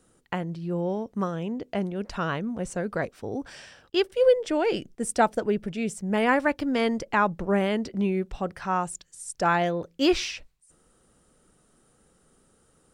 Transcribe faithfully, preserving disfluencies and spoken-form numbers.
and your mind and your time. We're so grateful. If you enjoy the stuff that we produce, may I recommend our brand new podcast, Stylish?